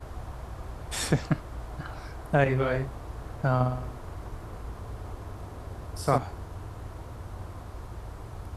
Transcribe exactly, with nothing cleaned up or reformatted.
ايوه ايوه. اه. صح.